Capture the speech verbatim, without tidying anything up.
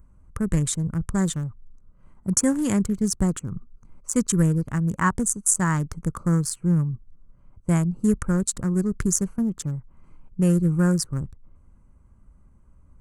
probation, or pleasure, until he entered his bedroom, situated on the opposite side to the closed room. Then he approached a little piece of furniture, made of rosewood.